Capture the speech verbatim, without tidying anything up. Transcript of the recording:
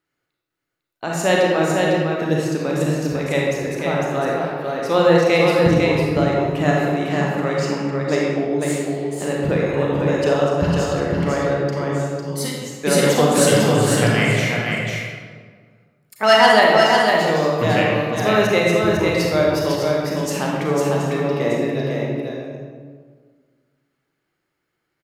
I said in my said in my the list of my list of my games, it's kind of like, like it's one of those games where the games like carefully carefully labels and then putting them in their jars and jars and drying them. Is it M H? Oh, it has that. Oh, it has that. Sure. Yeah. It's one of those games. It's one of those games where it's all hand drawn, hand drawn game in the game.